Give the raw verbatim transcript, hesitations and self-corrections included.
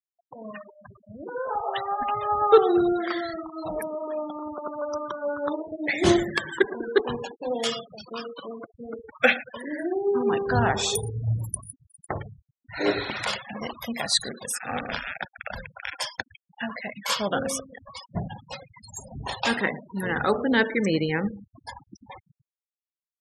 Oh my gosh. I didn't think I screwed this on. Okay, hold on a second. Okay, I'm going to open up your medium.